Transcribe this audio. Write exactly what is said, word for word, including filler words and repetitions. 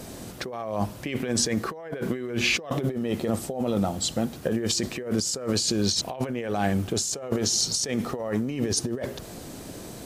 to our people in Saint Croix that we will shortly be making a formal announcement that we have secured the services of an airline to service Saint Croix Nevis direct.